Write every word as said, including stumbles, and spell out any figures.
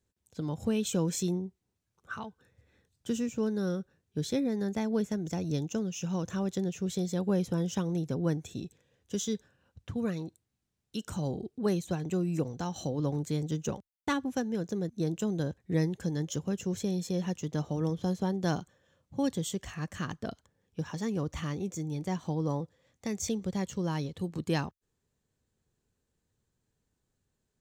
什么灰球心。好，就是说呢，有些人呢在胃酸比较严重的时候，他会真的出现一些胃酸上逆的问题，就是突然一口胃酸就涌到喉咙间这种。大部分没有这么严重的人，可能只会出现一些他觉得喉咙酸酸的，或者是卡卡的，有好像有痰一直黏在喉咙，但清不太出来也吐不掉。